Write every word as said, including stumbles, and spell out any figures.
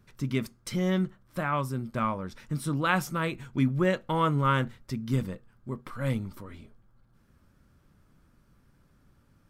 to give ten thousand dollars. And so last night we went online to give it. We're praying for you.